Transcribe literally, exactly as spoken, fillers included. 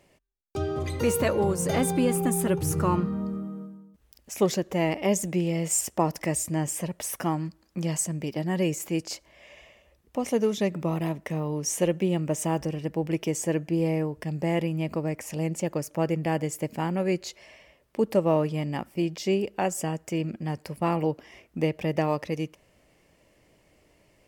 Vi ste uz S B S na srpskom. Slušate S B S podcast na srpskom. Ja sam Biljana Ristić. Posle dužeg boravka u Srbiji, ambasador Republike Srbije u Kamberi, njegova ekscelencija gospodin Rade Stefanović, putovao je na Fidži, a zatim na Tuvalu, gde je predao akredit.